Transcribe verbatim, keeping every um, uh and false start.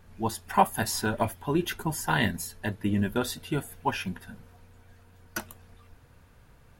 was professor of political science at the University of Washington.